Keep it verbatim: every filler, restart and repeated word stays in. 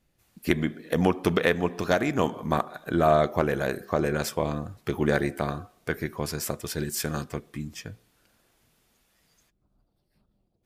che è molto, è molto carino, ma la, qual è la, qual è la sua peculiarità? Per che cosa è stato selezionato al Pince?